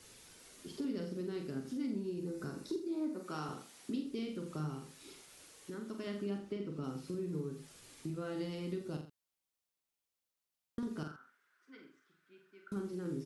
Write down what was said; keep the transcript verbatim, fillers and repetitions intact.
一人で遊べないから常になんか来てとか見てとかなんとか役やってとかそういうのを言われるからなんか常に付きっきりっていう感じなんです。